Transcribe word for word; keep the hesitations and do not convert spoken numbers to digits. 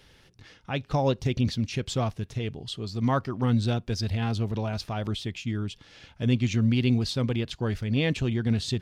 I call it taking some chips off the table. So as the market runs up, as it has over the last five or six years, I think as you're meeting with somebody at Square Financial, you're going to sit